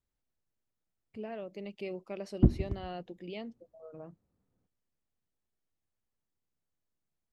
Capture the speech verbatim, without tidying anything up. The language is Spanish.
Claro, tienes que buscar la solución a tu cliente, la verdad.